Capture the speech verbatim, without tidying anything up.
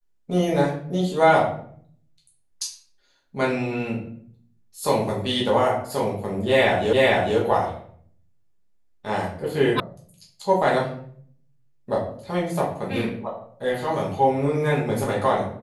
นี่นะนี่คิดว่ามันส่งผลดีแต่ว่าส่งผลแย่เยอะแย่เยอะกว่าอ่าก็คือทั่วไปเนาะแบบถ้าไม่มีสับผลดีแบบเออเข้าสังคมนู่นนั่นเหมือนสมัยก่อนอะ